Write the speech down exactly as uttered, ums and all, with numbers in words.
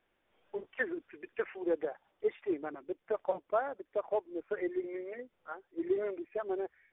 bitta furada eshiting, mana bitta qopqa bitta qop desa ellik ming, ha ellik ming desa mana